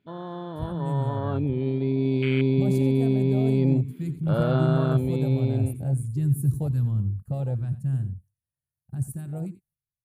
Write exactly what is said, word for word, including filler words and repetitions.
باشه کمه دایمون فکر میکردیم مال خودمان است، از جنس خودمان، کار وطن. از طراحی